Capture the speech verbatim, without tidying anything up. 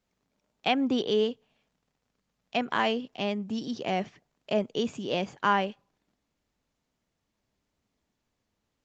M D A, M I N D E F, and A C S I.